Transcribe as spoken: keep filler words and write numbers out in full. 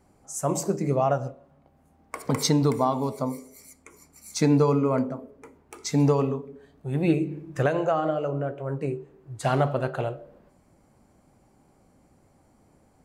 సంస్కృతికి వారధులు. చిందు భాగవతం, చిందోళ్ళు అంటాం, చిందోళ్ళు ఇవి తెలంగాణలో ఉన్నటువంటి జానపద కళలు.